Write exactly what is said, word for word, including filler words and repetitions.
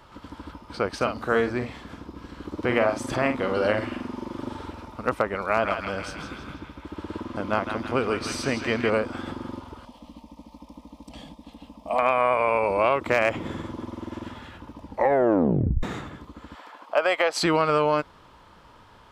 Looks like something crazy. Big ass tank over there. Wonder if I can ride on this and not completely sink into it. Oh, okay. Oh. I think I see one of the ones.